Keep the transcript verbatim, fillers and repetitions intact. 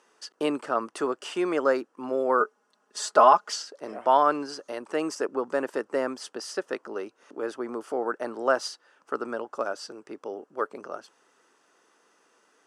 income to accumulate more stocks and yeah. bonds and things that will benefit them specifically as we move forward, and less for the middle class and people working class.